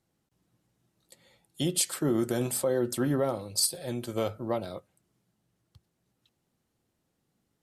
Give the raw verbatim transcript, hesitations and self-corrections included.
Each crew then fired three rounds to end the "run out".